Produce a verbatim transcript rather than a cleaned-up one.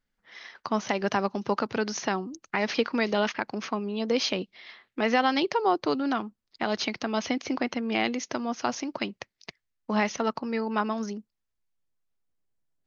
Consegue, eu estava com pouca produção. Aí eu fiquei com medo dela ficar com fome e eu deixei. Mas ela nem tomou tudo, não. Ela tinha que tomar cento e cinquenta mililitros e tomou só cinquenta. O resto ela comeu mamãozinho.